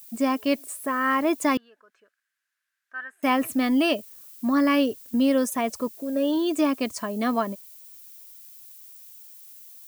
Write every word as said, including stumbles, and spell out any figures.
Jacket साह्रै चाहिएको थियो, तर सेल्सम्यानले मलाई मेरो साइजको कुनै ज्याकेट छैन भने।